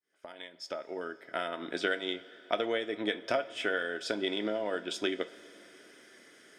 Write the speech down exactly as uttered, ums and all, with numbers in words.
finance dot org. Um, is there any other way they can get in touch, or send you an email, or just leave a